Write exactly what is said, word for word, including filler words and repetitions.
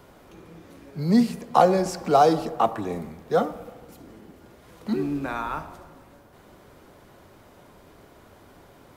Nicht alles gleich ablehnen, ja? Hm? Na.